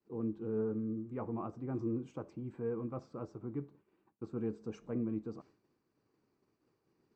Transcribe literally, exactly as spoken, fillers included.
und ähm, wie auch immer, also die ganzen Stative und was es alles dafür gibt, das würde jetzt das sprengen, wenn ich das